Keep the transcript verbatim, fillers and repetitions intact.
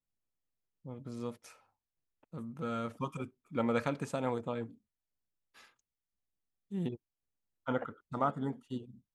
بالظبط. طب آه، فترة لما دخلت ثانوي طيب؟ ايه، انا كنت سمعت ان انت